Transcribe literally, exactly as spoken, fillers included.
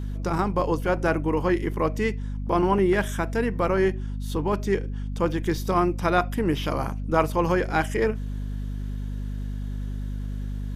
متهم به عضویت در گروه‌های افراطی به عنوان یک خطری برای ثبات تاجیکستان تلقی می شود. در سالهای اخیر